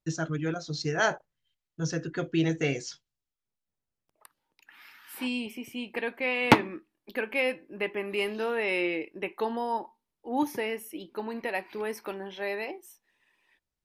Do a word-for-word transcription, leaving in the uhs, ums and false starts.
desarrollo de la sociedad. No sé, ¿tú qué opinas de eso? Sí, sí, sí, creo que, creo que dependiendo de, de cómo uses y cómo interactúes con las redes,